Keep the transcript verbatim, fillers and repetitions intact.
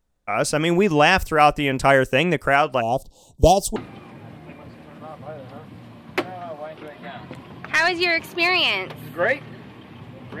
us. I mean, we laughed throughout the entire thing. The crowd laughed. That's what. How was your experience? Great.